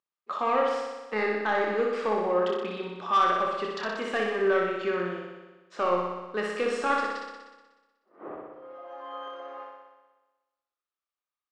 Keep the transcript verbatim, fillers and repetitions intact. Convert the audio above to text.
course, and I look forward to being part of your chat designer learning journey. So let's get started.